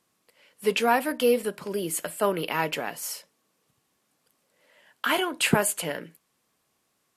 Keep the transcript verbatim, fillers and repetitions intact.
The driver gave the police a phony address. I don't trust him.